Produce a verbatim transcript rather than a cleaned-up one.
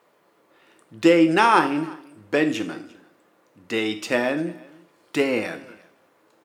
Day nine, Benjamin. Day ten, Dan.